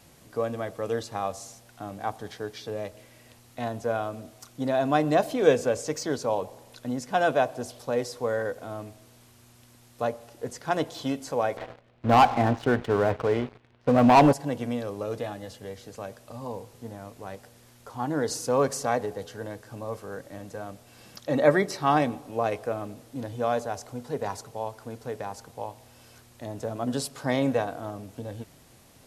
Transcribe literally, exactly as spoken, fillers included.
go into my brother's house um, after church today. And, um, you know, and my nephew is uh, six years old. And he's kind of at this place where, um, like, it's kind of cute to, like, not answer directly. So my mom was kind of giving me a lowdown yesterday. She's like, oh, you know, like, Connor is so excited that you're going to come over. And um, and every time, like, um, you know, he always asks, can we play basketball? Can we play basketball? And um, I'm just praying that, um, you know, he